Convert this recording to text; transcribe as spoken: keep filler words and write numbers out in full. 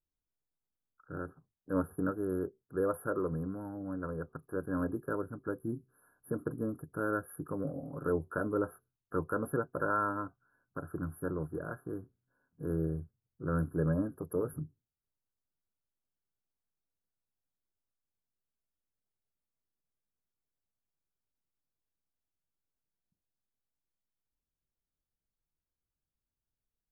Claro. Me imagino que debe pasar lo mismo en la mayor parte de Latinoamérica, por ejemplo, aquí siempre tienen que estar así como rebuscándolas, rebuscándoselas para, para financiar los viajes, eh, los implementos, todo eso.